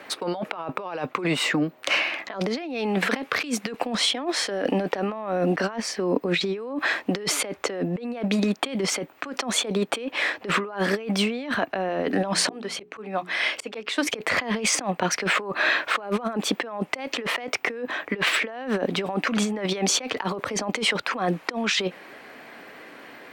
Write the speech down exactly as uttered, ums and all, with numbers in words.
en ce moment par rapport à la pollution? Alors déjà, il y a une vraie prise de conscience, notamment euh, grâce au, au J O, de cette baignabilité, de cette potentialité de vouloir réduire euh, l'ensemble de ces polluants. C'est quelque chose qui est très récent parce qu'il faut, faut avoir un petit peu en tête le fait que le fleuve, durant tout le dix-neuvième siècle, a représenté surtout un danger